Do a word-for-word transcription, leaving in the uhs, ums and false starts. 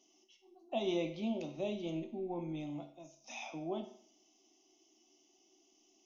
Ayagi d ayen iwumi teḥwaǧ.